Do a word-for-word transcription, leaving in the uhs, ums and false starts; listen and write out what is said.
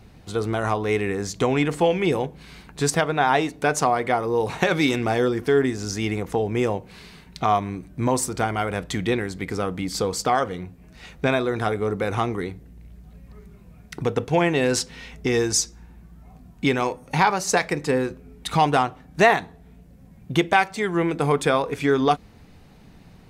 It doesn't matter how late it is. Don't eat a full meal. Just have a nice, that's how I got a little heavy in my early thirties, is eating a full meal. Um, most of the time I would have two dinners because I would be so starving. Then I learned how to go to bed hungry. But the point is, is, you know, have a second to, to calm down. Then, get back to your room at the hotel if you're lucky.